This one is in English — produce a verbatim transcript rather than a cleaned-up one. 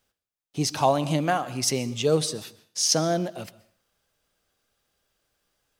He's calling him out. He's saying, Joseph, son of